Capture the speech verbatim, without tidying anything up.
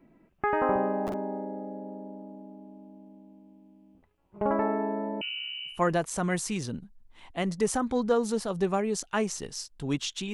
for that summer season, and the sample doses of the various ices to which cheese